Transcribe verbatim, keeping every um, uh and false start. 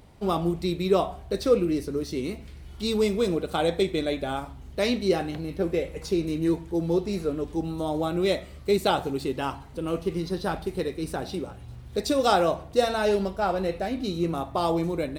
မှာမူတည်ပြီးတော့တချို့လူတွေဆိုလို့ရှိရင်ပြည်ဝင်ခွင့်ကိုတခါတည်းပိတ်ပင်လိုက်တာတိုင်းပြည်ကနေနှင်ထုတ်တဲ့အခြေအနေမျိုးကိုမိုးတီးစုံတို့ကိုမောင်ဝမ်တို့ရဲ့ကိစ္စဆိုလို့ရှိရင်ဒါကျွန်တော်တို့ထင်ထင်ရှားရှားဖြစ်ခဲ့တဲ့ကိစ္စရှိပါတယ်တချို့ကတော့ပြန်လာရုံမကဘဲနဲ့တိုင်းပြည်ရေးမှာပါဝင်မှုတွေ